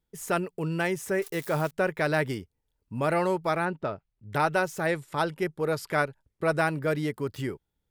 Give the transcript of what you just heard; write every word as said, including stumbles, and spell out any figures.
सन् उन्नाइस सय एकहत्तरका लागि मरणोपरान्त दादासाहेब फाल्के पुरस्कार प्रदान गरिएको थियो।